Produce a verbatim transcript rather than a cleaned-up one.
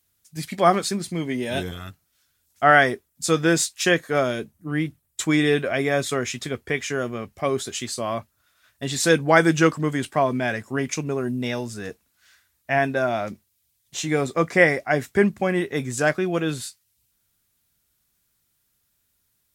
these people haven't seen this movie yet. Yeah. All right. So this chick uh, retweeted, I guess, or she took a picture of a post that she saw. And she said, why the Joker movie is problematic. Rachel Miller nails it. And uh, she goes, okay, I've pinpointed exactly what is...